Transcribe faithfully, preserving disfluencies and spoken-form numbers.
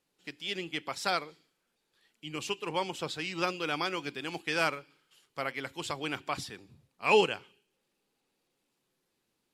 que tienen que pasar y nosotros vamos a seguir dando la mano que tenemos que dar para que las cosas buenas pasen. Ahora.